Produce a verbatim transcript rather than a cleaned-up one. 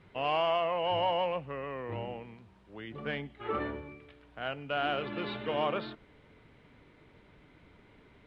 are all her own, we think, and as the Scottish